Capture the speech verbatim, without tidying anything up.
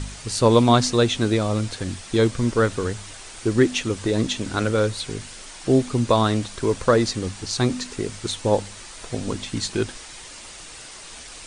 The solemn isolation of the island tomb, the open breviary, the ritual of the ancient anniversary, all combined to appraise him of the sanctity of the spot upon which he stood.